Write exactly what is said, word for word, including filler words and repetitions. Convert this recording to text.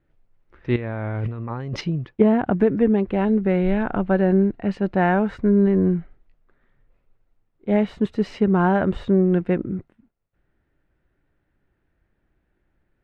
Det er noget meget intimt. Ja, og hvem vil man gerne være, og hvordan, altså der er jo sådan en, ja, jeg synes det siger meget om sådan, hvem,